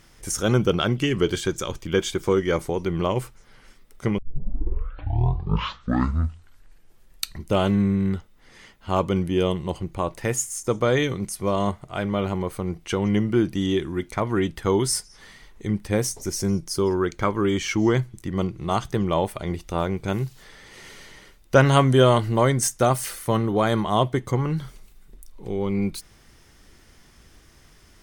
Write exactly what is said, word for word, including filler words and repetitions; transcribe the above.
das Rennen dann angehe, weil das ist jetzt auch die letzte Folge ja vor dem Lauf, können wir dann haben wir noch ein paar Tests dabei, und zwar einmal haben wir von Joe Nimble die Recovery Toes im Test. Das sind so Recovery-Schuhe, die man nach dem Lauf eigentlich tragen kann. Dann haben wir neuen Stuff von Y M R bekommen, und